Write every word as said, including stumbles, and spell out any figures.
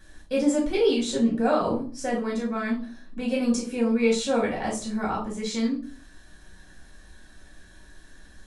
"It is a pity you shouldn't go," said Winterbourne, beginning to feel reassured as to her opposition.